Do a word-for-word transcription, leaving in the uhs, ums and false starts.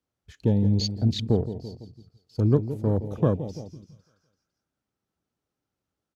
games and sports. So look for clubs